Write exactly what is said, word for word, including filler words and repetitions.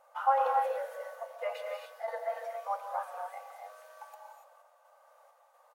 High incidence of congestion, elevated body gas indexes.